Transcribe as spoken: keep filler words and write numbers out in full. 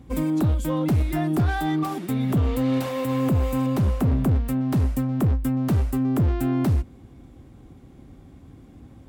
畅所欲言在梦里头。